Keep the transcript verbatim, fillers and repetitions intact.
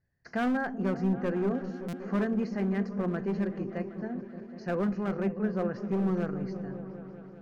L'escala i els interiors foren dissenyats pel mateix arquitecte segons les regles de l'estil modernista.